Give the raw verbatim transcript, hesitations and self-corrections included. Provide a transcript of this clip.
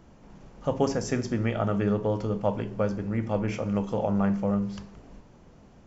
her post has since been made unavailable to the public but has been republished on local online forums